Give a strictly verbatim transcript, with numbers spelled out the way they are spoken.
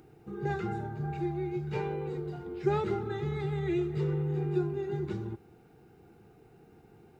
Trouble me.